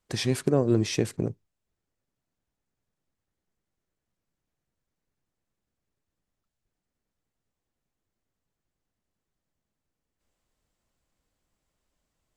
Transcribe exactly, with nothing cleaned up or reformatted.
انت شايف كده ولا مش شايف كده؟